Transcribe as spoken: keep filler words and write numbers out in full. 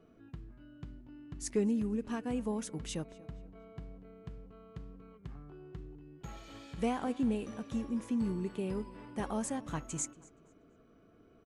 Skønne julepakker i vores Upshop. Vær original og giv en fin julegave, der også er praktisk.